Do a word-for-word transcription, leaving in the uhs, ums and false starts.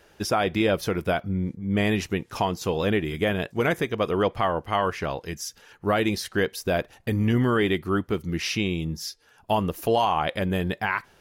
this idea of sort of that management console entity. Again, when I think about the real power of PowerShell, it's writing scripts that enumerate a group of machines on the fly and then act